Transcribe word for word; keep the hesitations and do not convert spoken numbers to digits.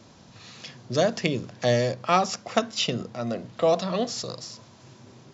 That is, I asked questions and got answers.